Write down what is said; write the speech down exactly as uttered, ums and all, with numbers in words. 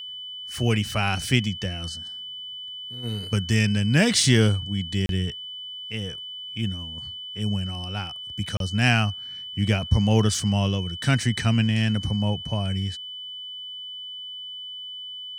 forty-five, fifty thousand. Mm. But then the next year we did it, it, you know, it went all out because now you got promoters from all over the country coming in to promote parties.